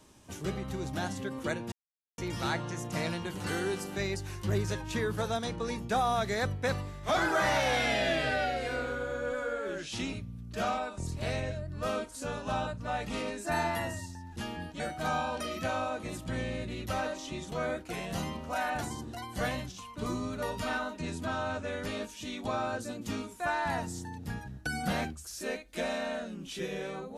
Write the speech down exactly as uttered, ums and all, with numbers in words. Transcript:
Tribute to his master, credit to he wagged his tail and defer his face. Raise a cheer for the Maple Leaf Dog, hip hip hooray! Your sheepdog's head looks a lot like his ass. Your collie dog is pretty but she's working class. French poodle mount his mother if she wasn't too fast. Mexican Chihuahua